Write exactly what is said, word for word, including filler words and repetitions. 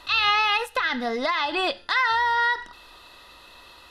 And it's time to light it up.